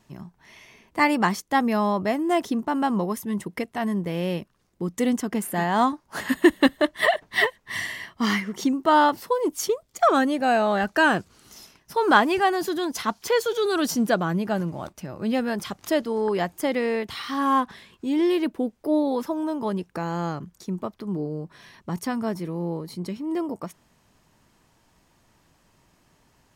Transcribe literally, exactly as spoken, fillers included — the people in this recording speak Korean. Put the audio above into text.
딸이 맛있다며 맨날 김밥만 먹었으면 좋겠다는데 못 들은 척 했어요. 와, 이거 김밥 손이 진짜 많이 가요. 약간 손 많이 가는 수준, 잡채 수준으로 진짜 많이 가는 것 같아요. 왜냐면 잡채도 야채를 다 일일이 볶고 섞는 거니까 김밥도 뭐 마찬가지로 진짜 힘든 것 같아요.